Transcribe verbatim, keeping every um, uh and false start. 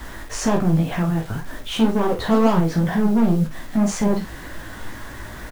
Suddenly, however, she wiped her eyes on her ring and said,